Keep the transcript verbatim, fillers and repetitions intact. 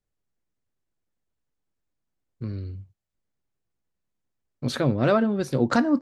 うん。しかも我々も別にお金を